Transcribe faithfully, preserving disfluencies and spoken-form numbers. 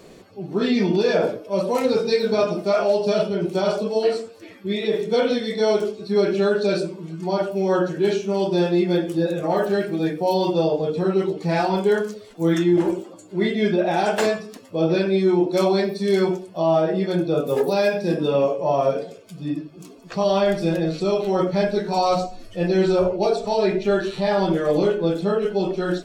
relive. Uh, one of the things about the Old Testament festivals, we, if especially if you go to a church that's much more traditional than even in our church, where they follow the liturgical calendar, where you we do the Advent, but then you go into uh, even the, the Lent and the uh, the times and, and so forth, Pentecost, and there's a what's called a church calendar, a liturgical church